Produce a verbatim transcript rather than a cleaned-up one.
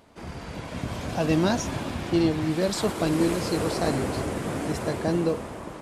Además, tiene diversos pañuelos y rosarios, destacando